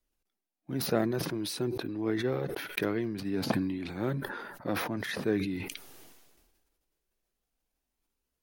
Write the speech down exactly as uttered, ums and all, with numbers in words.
Win yesɛan tassemsant n waya, ad d-fkeɣ imedyaten yelhan ɣef wannect-agi.